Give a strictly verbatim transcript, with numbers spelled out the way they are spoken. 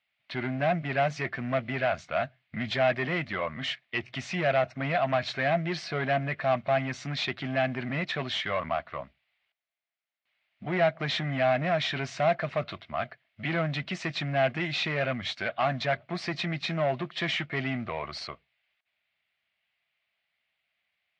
Türünden biraz yakınma biraz da mücadele ediyormuş, etkisi yaratmayı amaçlayan bir söylemle kampanyasını şekillendirmeye çalışıyor Macron. Bu yaklaşım yani aşırı sağ kafa tutmak, bir önceki seçimlerde işe yaramıştı ancak bu seçim için oldukça şüpheliyim doğrusu.